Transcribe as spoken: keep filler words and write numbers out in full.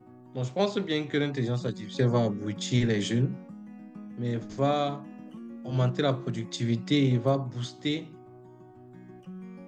Donc, je pense bien que l'intelligence artificielle va abrutir les jeunes, mais va augmenter la productivité et va booster